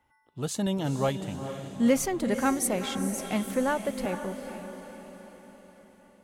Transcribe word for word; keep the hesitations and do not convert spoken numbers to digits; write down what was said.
Listening and writing. Listen to the conversations and fill out the table.